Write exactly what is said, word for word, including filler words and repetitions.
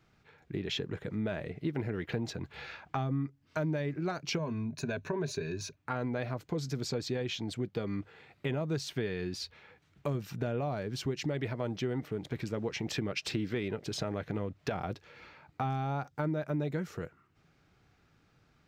leadership. Look at May, even Hillary Clinton. Um, and they latch on to their promises, and they have positive associations with them in other spheres of their lives, which maybe have undue influence because they're watching too much T V, not to sound like an old dad, uh, and, they, and they go for it.